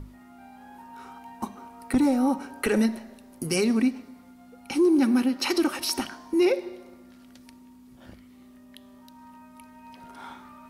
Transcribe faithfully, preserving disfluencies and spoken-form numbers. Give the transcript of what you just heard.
어, 그래요. 그러면 내일 우리 햇님 양말을 찾으러 갑시다. 네?